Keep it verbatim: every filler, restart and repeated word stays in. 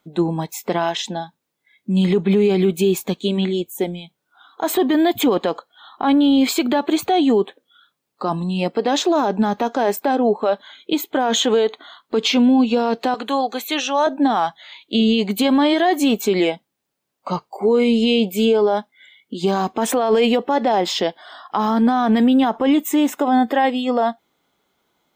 Думать страшно. Не люблю я людей с такими лицами. Особенно теток. Они всегда пристают. Ко мне подошла одна такая старуха и спрашивает, почему я так долго сижу одна и где мои родители. Какое ей дело? Я послала ее подальше, а она на меня полицейского натравила.